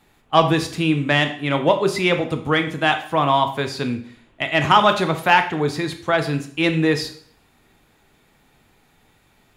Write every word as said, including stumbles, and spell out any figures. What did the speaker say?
of this team meant? You know, what was he able to bring to that front office, and and how much of a factor was his presence in this